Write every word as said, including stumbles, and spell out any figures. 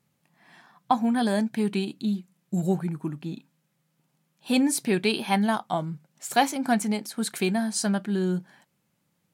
og hun har lavet en P H D i urogynækologi. Hendes P H D handler om stressinkontinens hos kvinder, som er blevet